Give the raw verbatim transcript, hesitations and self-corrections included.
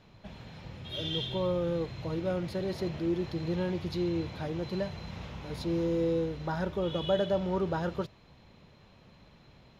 लोक कहवा अनुसार से दुई रु तीन दिन आनी किसी खाई नाला सी बाहर डब्बाटा ता मुहर बाहर कर